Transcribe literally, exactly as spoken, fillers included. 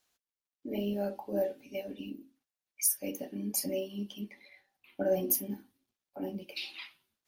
Leioako garbide hori bizkaitarren zaleekin ordaintzen da, oraindik ere.